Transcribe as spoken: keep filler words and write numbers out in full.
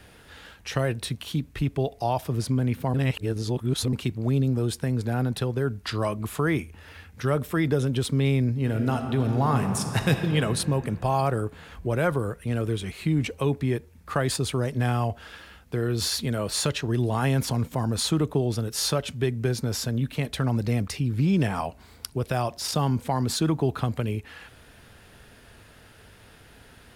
tried to keep people off of as many pharmaceuticals and keep weaning those things down until they're drug-free. Drug-free doesn't just mean, you know, not doing lines, you know, smoking pot or whatever. You know, there's a huge opiate crisis right now. There's, you know, such a reliance on pharmaceuticals, and it's such big business, and you can't turn on the damn T V now without some pharmaceutical company